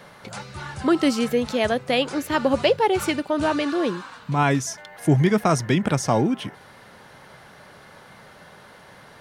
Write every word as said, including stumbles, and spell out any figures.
Muitos dizem que ela tem um sabor bem parecido com o do amendoim. Mas formiga faz bem para a saúde?